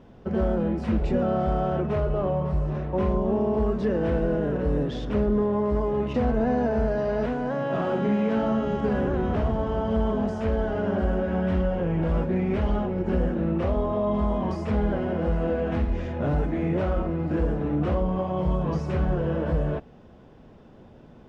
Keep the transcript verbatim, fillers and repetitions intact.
تو کربلا اوج عشق نوکره نبی عبدالله حسین نبی عبدالله حسین نبی عبدالله حسین